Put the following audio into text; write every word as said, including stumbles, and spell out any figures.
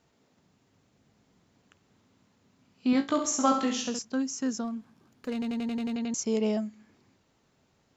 ютуб сваты шестой сезон третья серия